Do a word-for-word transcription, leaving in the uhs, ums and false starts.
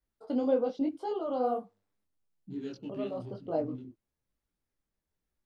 du nochmal über Schnitzel oder, oder lass das bleiben?